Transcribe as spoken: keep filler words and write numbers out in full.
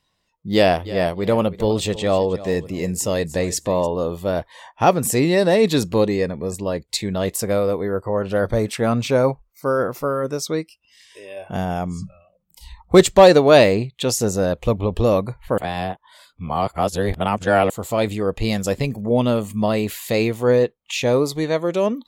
Yeah, yeah, yeah, we don't want to bullshit y'all with the, the inside baseball of, uh, haven't seen you in ages, buddy, and it was like two nights ago that we recorded our Patreon show for, for this week. Yeah. Um, so. Which, by the way, just as a plug, plug, plug, for uh, for five Europeans, I think one of my favourite shows we've ever done.